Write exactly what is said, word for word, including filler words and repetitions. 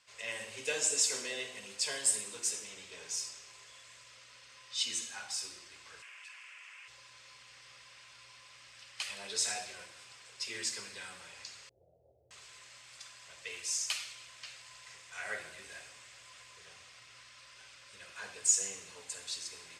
And he does this for a minute, and he turns and he looks at me and he goes, she's absolutely perfect. And I just had, you know, tears coming down my, my face. I already knew that, you know. You know, I've been saying the whole time she's going to be